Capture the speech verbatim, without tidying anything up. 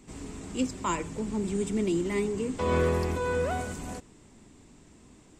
इस पार्ट को हम यूज में नहीं लाएंगे।